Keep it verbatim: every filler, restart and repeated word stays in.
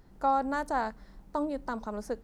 ก็น่าจะต้องยึดตามความรู้สึก